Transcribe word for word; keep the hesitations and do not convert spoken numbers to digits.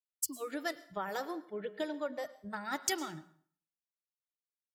മുഴുവൻ വളവും പുഴുക്കളും കൊണ്ട് നാറ്റമാണ്.